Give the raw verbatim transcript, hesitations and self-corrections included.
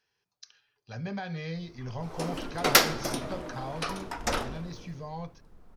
La même année, il rencontre Karl-Heinz Stockhausen et l'année suivante,